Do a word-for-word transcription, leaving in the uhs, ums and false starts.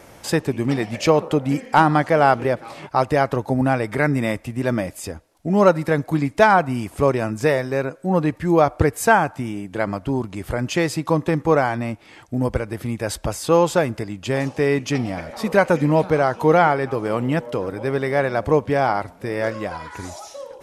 sette duemiladiciotto di Ama Calabria al Teatro Comunale Grandinetti di Lamezia. Un'ora di tranquillità di Florian Zeller, uno dei più apprezzati drammaturghi francesi contemporanei, un'opera definita spassosa, intelligente e geniale. Si tratta di un'opera corale dove ogni attore deve legare la propria arte agli altri.